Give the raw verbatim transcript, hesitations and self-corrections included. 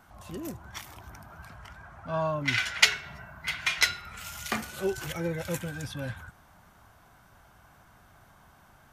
Yeah. Um. Oh, I gotta open it this way.